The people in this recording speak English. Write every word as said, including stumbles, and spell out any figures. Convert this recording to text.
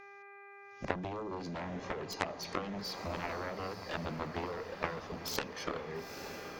Mobile is known for its hot springs, mineral water, and the Mobile Elephant Sanctuary.